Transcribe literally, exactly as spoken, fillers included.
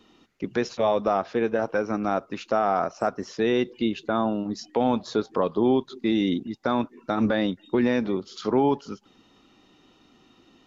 que o pessoal da Feira de Artesanato está satisfeito, que estão expondo seus produtos, que estão também colhendo os frutos.